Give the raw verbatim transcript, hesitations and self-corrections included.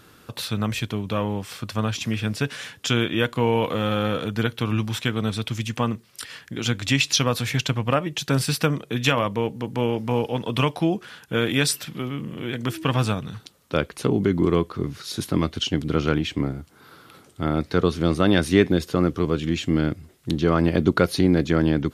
Nam się to udało w dwanaście miesięcy. Czy jako e, dyrektor lubuskiego N F Z-u widzi pan, że gdzieś trzeba coś jeszcze poprawić? Czy ten system działa? Bo, bo, bo, bo on od roku jest e, jakby wprowadzany. Tak, co ubiegły rok systematycznie wdrażaliśmy te rozwiązania. Z jednej strony prowadziliśmy działania edukacyjne, działania edukacyjne